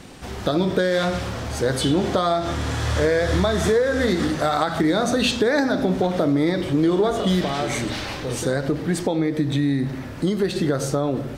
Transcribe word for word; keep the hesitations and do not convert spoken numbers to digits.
Está no T E A, certo? Se não está. É, mas ele, a, a criança externa comportamentos neuroatípicos, certo? Principalmente de investigação